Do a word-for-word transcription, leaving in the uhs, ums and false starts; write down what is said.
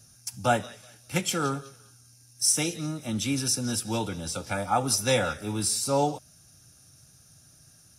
But picture Satan and Jesus in this wilderness, okay? I was there. It was so